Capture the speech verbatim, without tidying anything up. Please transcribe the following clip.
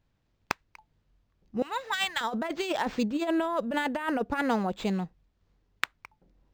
Mo mu hwan na ɔbɛgye afidie no benada anɔpa nnɔnwɔtwe no?